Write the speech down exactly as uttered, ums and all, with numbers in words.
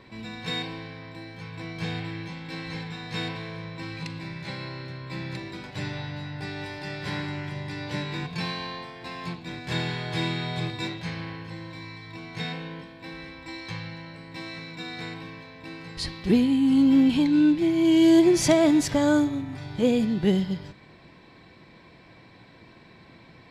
So bring him incense, gold and myrrh.